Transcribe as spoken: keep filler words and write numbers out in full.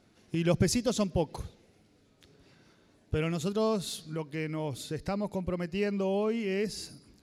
Y los pesitos son pocos. Pero nosotros lo que nos estamos comprometiendo hoy es